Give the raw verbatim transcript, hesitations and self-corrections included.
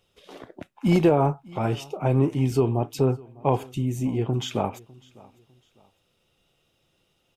Ida reicht eine Isomatte, auf die sie ihren Schlaf